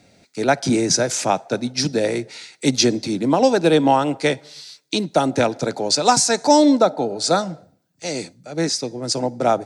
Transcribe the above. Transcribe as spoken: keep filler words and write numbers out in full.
che la Chiesa è fatta di giudei e gentili, ma lo vedremo anche in tante altre cose. La seconda cosa, eh, visto come sono bravi,